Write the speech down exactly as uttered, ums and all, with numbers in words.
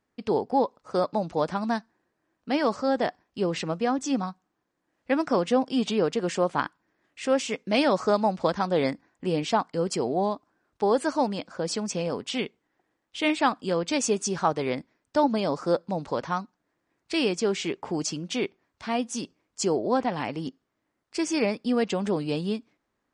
躲过喝孟婆汤呢？没有喝的有什么标记吗？人们口中一直有这个说法，说是没有喝孟婆汤的人脸上有酒窝，脖子后面和胸前有痣，身上有这些记号的人都没有喝孟婆汤。这也就是苦情痣、胎记、酒窝的来历。这些人因为种种原因